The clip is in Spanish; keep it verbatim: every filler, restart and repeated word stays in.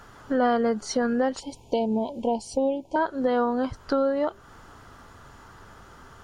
La elección del sistema resulta de un estudio